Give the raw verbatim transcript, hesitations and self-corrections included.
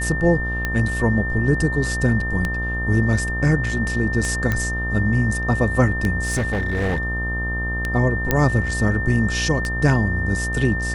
principle, and from a political standpoint, we must urgently discuss a means of averting civil war. Our brothers are being shot down in the streets